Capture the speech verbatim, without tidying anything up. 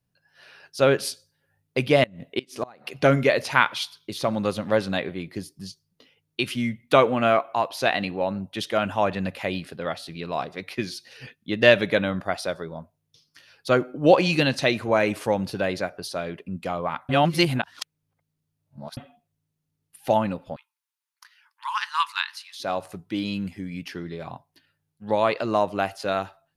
So it's, again, it's like, don't get attached if someone doesn't resonate with you, because if you don't want to upset anyone, just go and hide in a cave for the rest of your life, because you're never going to impress everyone. So what are you going to take away from today's episode and go at? Final point. Write a love letter to yourself for being who you truly are. Write a love letter